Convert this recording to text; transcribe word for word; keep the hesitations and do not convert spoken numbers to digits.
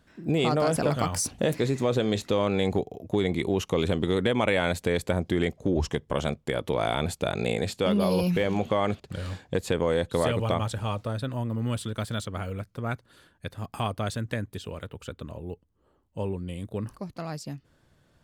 Niin, no ehkä, ehkä sitten vasemmisto on niinku kuitenkin uskollisempi, kun demariäänestäjistähän tyyliin kuusikymmentä prosenttia tulee äänestää Niinistöä niin. galluppien mukaan. Että se voi ehkä se vaikuttaa. Se on varmaan se Haataisen ongelma. Mielestäni oli sinänsä vähän yllättävää, että, että Haataisen tenttisuoritukset on ollut, ollut niin kuin kohtalaisia.